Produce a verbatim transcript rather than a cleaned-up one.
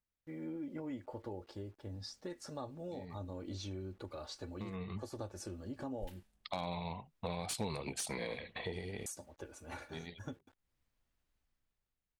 いう良いことを経験して、妻も、うん、あの移住とかしてもいい、うん、子育てするのいいかも。ああ、ああ、そうなんですね。へえ。と思ってですね。へ